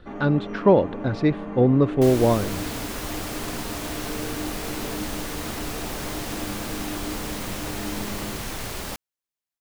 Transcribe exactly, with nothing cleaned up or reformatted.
and trod as if on the four winds.